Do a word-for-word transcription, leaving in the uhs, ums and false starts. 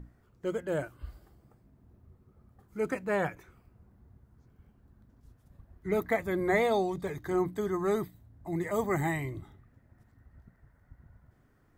Look at that. Look at that. Look at the nails that come through the roof on the overhang.